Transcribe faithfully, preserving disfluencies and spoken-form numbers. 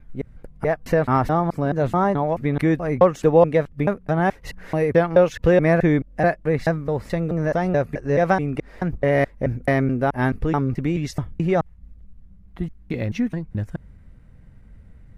Get self some land as I know been good by George the one give being an act like there's play me to every single thing that thing that they ever been given um um that and please um to be here. Did you enjoy nothing?